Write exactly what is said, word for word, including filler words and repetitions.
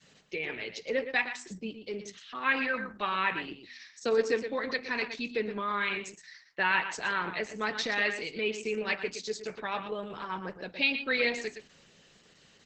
damage. It affects the entire body. So it's important to kind of keep in mind that um, as much as it may seem like it's just a problem um, with the pancreas,